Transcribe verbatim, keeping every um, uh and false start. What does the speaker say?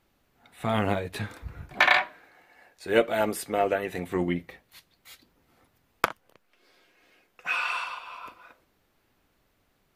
Fahrenheit. So yep, I haven't smelled anything for a week.